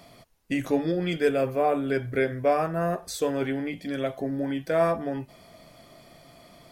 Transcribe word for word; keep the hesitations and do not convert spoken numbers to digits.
I comuni della Valle Brembana sono riuniti nella Comunità Montana